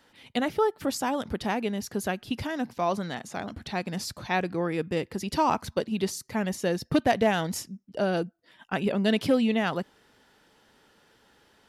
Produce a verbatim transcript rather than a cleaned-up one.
And I feel like for silent protagonists, because like he kind of falls in that silent protagonist category a bit, because he talks, but he just kind of says, put that down. Uh, I, I'm going to kill you now. Like,